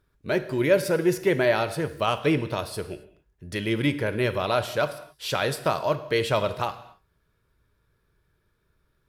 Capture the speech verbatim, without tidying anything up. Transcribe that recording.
میں courier service کے معیار سے واقعی متاثر ہوں۔ ڈیلیوری کرنے والا شخص شائستہ اور پیشہ ور تھا۔